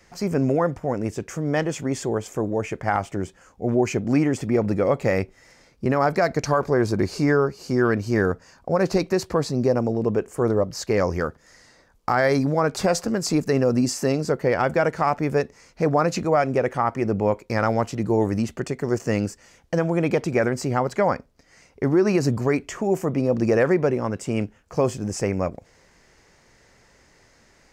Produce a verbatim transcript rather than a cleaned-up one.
even more importantly, it's a tremendous resource for worship pastors or worship leaders to be able to go, okay, you know, I've got guitar players that are here, here, and here. I want to take this person and get them a little bit further up the scale here. I want to test them and see if they know these things. Okay, I've got a copy of it. Hey, why don't you go out and get a copy of the book, and I want you to go over these particular things, and then we're going to get together and see how it's going. It really is a great tool for being able to get everybody on the team closer to the same level.